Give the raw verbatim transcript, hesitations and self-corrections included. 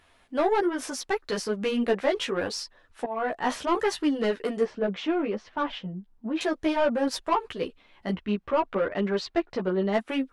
No one will suspect us of being adventurous, for as long as we live in this luxurious fashion, we shall pay our bills promptly, and be proper and respectable in every